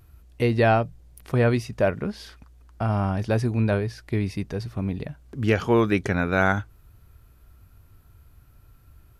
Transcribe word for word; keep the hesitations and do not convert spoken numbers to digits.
Ella fue a visitarlos. Uh, es la segunda vez que visita a su familia. Viajó de Canadá